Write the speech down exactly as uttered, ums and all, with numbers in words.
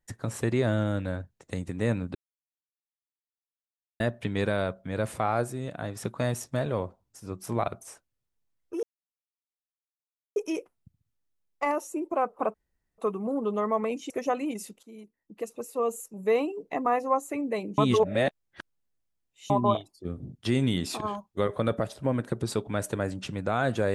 canceriana, tá entendendo? Né? Primeira, primeira fase, aí você conhece melhor esses outros lados. E é assim para para todo mundo, normalmente eu já li isso, que o que as pessoas veem é mais o ascendente. Uma Isso, dor. né? De início, de início. Ah, Agora, quando a partir do momento que a pessoa começa a ter mais intimidade, aí